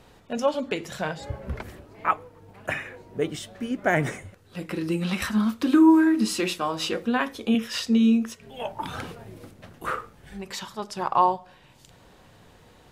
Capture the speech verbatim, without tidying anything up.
Het was een pittige. Auw. Beetje spierpijn. Lekkere dingen liggen dan op de loer. Dus er is wel een chocolaatje ingesneakt. En ik zag dat er al